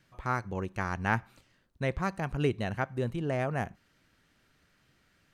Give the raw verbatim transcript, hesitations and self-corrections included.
ภาคบริการนะในภาคการผลิตเนี่ยนะครับเดือนที่แล้วเนี่ย